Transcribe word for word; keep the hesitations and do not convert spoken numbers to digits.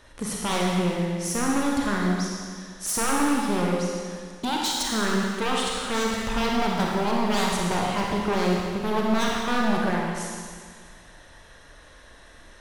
This fire here, so many times, so many years, each time first craved pardon of the warm grass of that happy glade, but would not harm the grass.